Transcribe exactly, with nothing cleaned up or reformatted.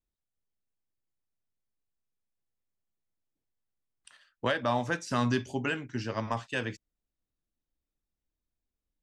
Ouais, bah en fait, c'est un des problèmes que j'ai remarqué avec